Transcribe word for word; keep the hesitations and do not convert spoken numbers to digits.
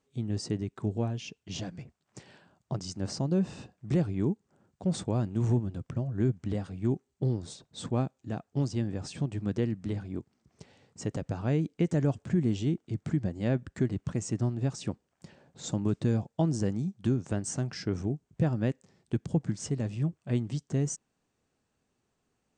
il ne se décourage jamais. En mille neuf cent neuf, Blériot conçoit un nouveau monoplan, le Blériot onze, soit la onzième version du modèle Blériot. Cet appareil est alors plus léger et plus maniable que les précédentes versions. Son moteur Anzani de vingt-cinq chevaux permet de propulser l'avion à une vitesse